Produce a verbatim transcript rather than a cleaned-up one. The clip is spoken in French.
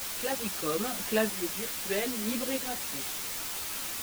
Clavicom, clavier virtuel libre et gratuit.